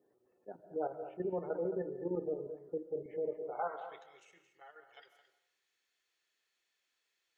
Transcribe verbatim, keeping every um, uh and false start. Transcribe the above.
Yeah, yeah. She didn't have anything to do with him when he showed up at the house because she was married and had a